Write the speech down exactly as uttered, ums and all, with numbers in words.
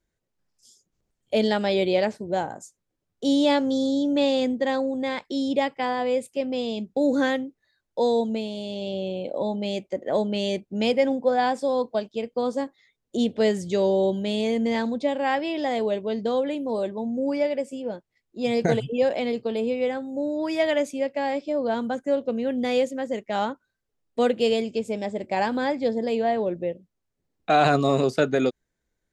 en la mayoría de las jugadas. Y a mí me entra una ira cada vez que me empujan o me, o me, tr- o me meten un codazo o cualquier cosa. Y pues yo me, me da mucha rabia y la devuelvo el doble y me vuelvo muy agresiva. Y en el colegio, en el colegio yo era muy agresiva cada vez que jugaban básquetbol conmigo, nadie se me acercaba porque el que se me acercara mal yo se la iba a devolver. Ah, no, o sea, de los